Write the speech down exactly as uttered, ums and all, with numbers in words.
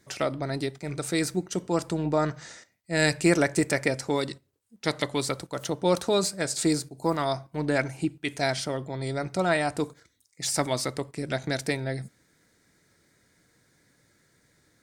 kapcsolatban egyébként a Facebook csoportunkban. Kérlek titeket, hogy csatlakozzatok a csoporthoz, ezt Facebookon a Modern Hippie Társalgó néven találjátok, és szavazzatok kérlek, mert tényleg